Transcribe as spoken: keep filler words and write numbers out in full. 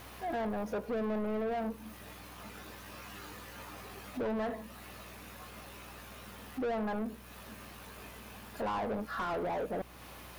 อ่านหนังสือพิมพ์วันนี้หรือยังดูไหมเรื่องนั้นกลายเป็นข่าวใหญ่ไปแล้ว